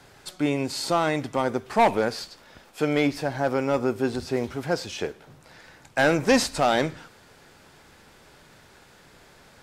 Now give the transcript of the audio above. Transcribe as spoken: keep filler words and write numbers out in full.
It's been signed by the Provost for me to have another visiting professorship. And this time